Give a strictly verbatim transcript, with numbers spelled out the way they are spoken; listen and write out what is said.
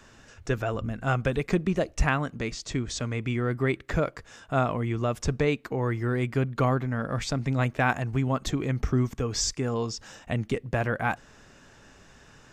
development. Um, but it could be like talent-based too. So maybe you're a great cook, uh, or you love to bake, or you're a good gardener or something like that. And we want to improve those skills and get better at